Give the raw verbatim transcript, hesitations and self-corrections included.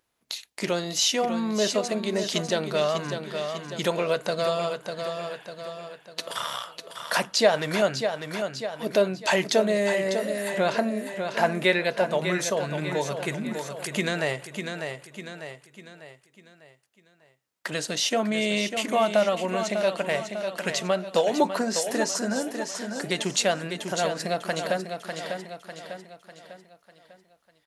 그런 시험에서 생기는 긴장감 이런 걸 갖다가 갖지 않으면 어떤 발전의 한 단계를 갖다 넘을 수 없는 것 같기는 해. 그래서 시험이 필요하다라고는 생각을 해. 그렇지만 너무 큰 스트레스는 그게 좋지 않다라고 생각하니까